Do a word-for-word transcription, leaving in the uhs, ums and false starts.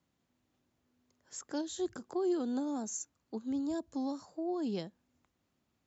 скажи какой у нас у меня плохое